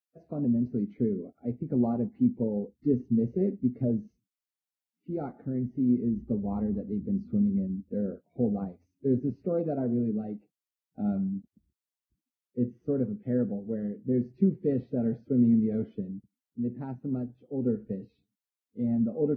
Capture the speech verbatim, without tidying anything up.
That's fundamentally true. I think a lot of people dismiss it because fiat currency is the water that they've been swimming in their whole lives. There's a story that I really like. Um, it's sort of a parable where there's two fish that are swimming in the ocean, and they pass a much older fish. And the older